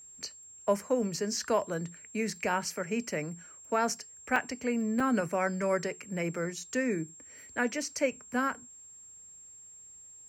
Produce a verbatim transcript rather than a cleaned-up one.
of homes in Scotland use gas for heating, whilst practically none of our Nordic neighbours do. Now just take that